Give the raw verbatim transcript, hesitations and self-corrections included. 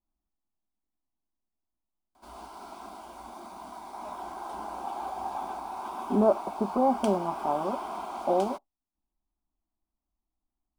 No, si puede ser un asador o